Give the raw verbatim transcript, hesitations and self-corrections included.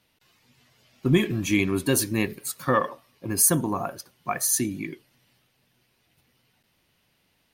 The mutant gene was designated as curl and is symbolized by C U.